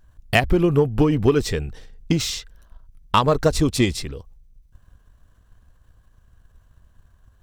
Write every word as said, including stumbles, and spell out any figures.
Apollo নব্বই বলেছেন, ইস, আমার কাছেও চেয়েছিল